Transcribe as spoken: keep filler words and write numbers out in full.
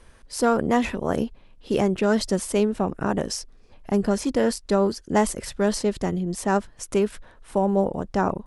So naturally, he enjoys the same from others, and considers those less expressive than himself stiff, formal, or dull.